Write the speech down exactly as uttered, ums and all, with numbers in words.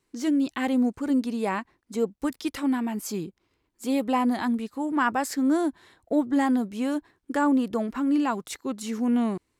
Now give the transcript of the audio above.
जोंनि आरिमु फोरोंगिरिया जोबोद गिथावना मानसि। जेब्लानो आं बिखौ माबा सोङो, अब्लानो बियो गावनि दंफांनि लावथिखौ दिहुनो।